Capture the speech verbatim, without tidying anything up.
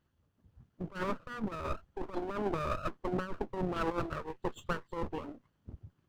Valsalva is a member of the multiple myeloma with displaced organs.